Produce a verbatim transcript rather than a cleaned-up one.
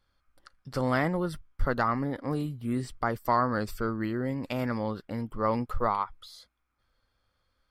The land was predominantly used by farmers for rearing animals and growing crops.